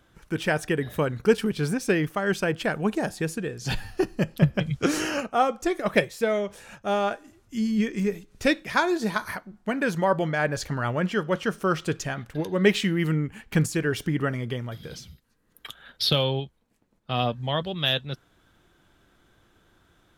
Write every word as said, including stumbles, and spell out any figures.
The chat's getting fun. Glitchwitch, is this a fireside chat? Well, yes, yes, it is. um, take okay. So, uh, you, you take how does how, when does Marble Madness come around? When's your what's your first attempt? What, what makes you even consider speedrunning a game like this? So, uh, Marble Madness